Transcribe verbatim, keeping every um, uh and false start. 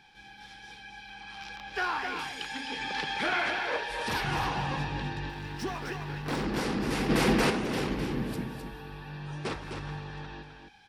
Die! Drop it!